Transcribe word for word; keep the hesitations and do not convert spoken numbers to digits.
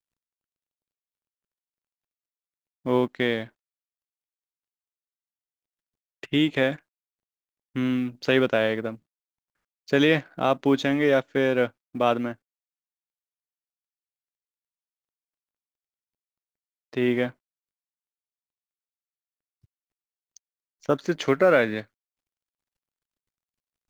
Okay. ठीक है। हम्म सही बताया एकदम। चलिए आप पूछेंगे या फिर बाद में? ठीक है। सबसे छोटा राज्य?